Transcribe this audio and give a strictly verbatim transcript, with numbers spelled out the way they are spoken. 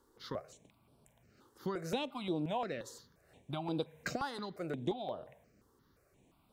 trust. For example, you'll notice that when the client opened the door,